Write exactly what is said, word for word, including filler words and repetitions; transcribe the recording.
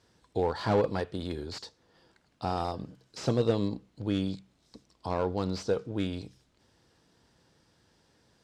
or how it might be used. Um, some of them we are ones that we